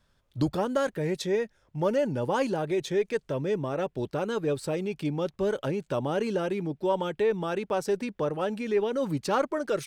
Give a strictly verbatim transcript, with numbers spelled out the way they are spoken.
દુકાનદાર કહે છે, મને નવાઈ લાગે છે કે તમે મારા પોતાના વ્યવસાયની કિંમત પર અહીં તમારી લારી મૂકવા માટે મારી પાસેથી પરવાનગી લેવાનો વિચાર પણ કરશો.